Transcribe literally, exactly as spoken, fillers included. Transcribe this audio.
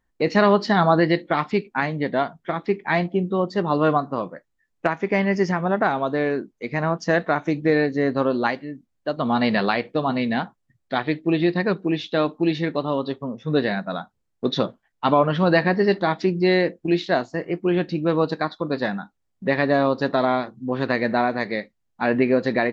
এছাড়া হচ্ছে আমাদের যে ট্রাফিক আইন, যেটা ট্রাফিক আইন কিন্তু হচ্ছে ভালোভাবে মানতে হবে। ট্রাফিক আইনের যে ঝামেলাটা আমাদের এখানে হচ্ছে, ট্রাফিকদের যে ধরো লাইটটা তো মানেই না, লাইট তো মানেই না। ট্রাফিক পুলিশ যদি থাকে, পুলিশটা পুলিশের কথা হচ্ছে শুন- শুনতে চায় না তারা, বুঝছো। আবার অনেক সময় দেখা যায় যে ট্রাফিক যে পুলিশরা আছে, এই পুলিশরা ঠিকভাবে হচ্ছে কাজ করতে চায় না। দেখা যায় হচ্ছে তারা বসে থাকে, দাঁড়ায় থাকে, আর এদিকে হচ্ছে গাড়ি